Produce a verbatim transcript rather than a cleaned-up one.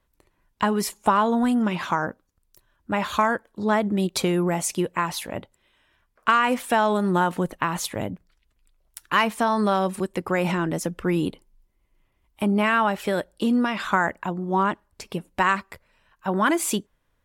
I was following my heart. My heart led me to rescue Astrid. I fell in love with Astrid. I fell in love with the Greyhound as a breed. And now I feel it in my heart. I want to give back. I want to seek